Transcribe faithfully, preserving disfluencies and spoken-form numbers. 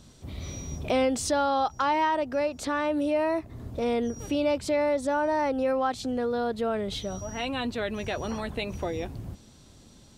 And so I had a great time here in Phoenix, Arizona, and you're watching The Lil Jordan Show. Well, hang on, Jordan. We got one more thing for you.